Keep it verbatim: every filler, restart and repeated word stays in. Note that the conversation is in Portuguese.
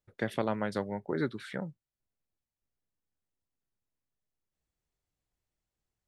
Quer falar mais alguma coisa do filme?